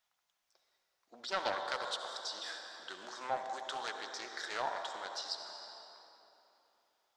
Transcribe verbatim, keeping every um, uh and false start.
ou bien dans le cadre sportif, de mouvements brutaux répétés créant un traumatisme.